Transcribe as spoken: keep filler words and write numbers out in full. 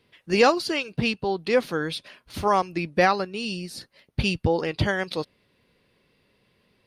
The Osing people differs from the Balinese people in terms of